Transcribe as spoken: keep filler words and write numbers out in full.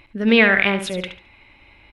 The mirror answered,